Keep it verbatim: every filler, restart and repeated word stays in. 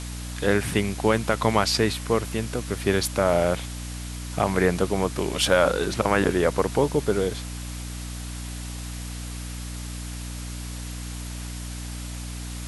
el cincuenta coma seis por ciento prefiere estar hambriento como tú. O sea, es la mayoría por poco, pero es.